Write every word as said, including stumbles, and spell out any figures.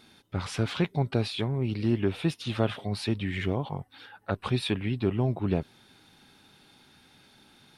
Par sa fréquentation, il est le festival français du genre, après celui de l'Angoulême.